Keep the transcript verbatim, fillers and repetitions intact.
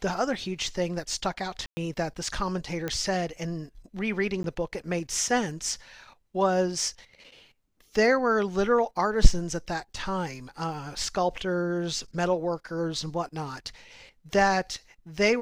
the other huge thing that stuck out to me that this commentator said, and rereading the book, it made sense, was there were literal artisans at that time, uh, sculptors, metal workers, and whatnot, that they